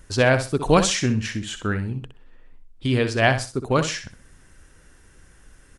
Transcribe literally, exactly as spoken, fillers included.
has asked the question, she screamed. He has asked the question.